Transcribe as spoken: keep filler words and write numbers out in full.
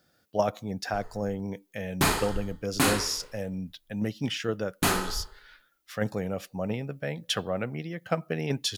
blocking and tackling and building a business and and making sure that there's frankly enough money in the bank to run a media company and to